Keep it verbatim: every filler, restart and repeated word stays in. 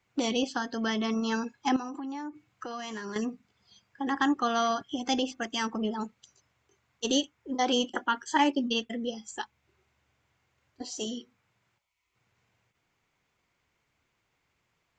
dari suatu badan yang emang punya kewenangan. Karena kan kalau ya tadi seperti yang aku bilang, jadi dari terpaksa itu jadi terbiasa. Itu sih.